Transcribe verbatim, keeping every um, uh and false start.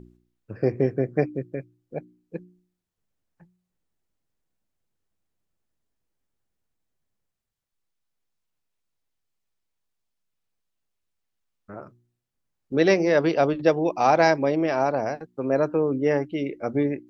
हाँ, मिलेंगे। अभी अभी जब वो आ रहा है, मई में आ रहा है, तो मेरा तो ये है कि अभी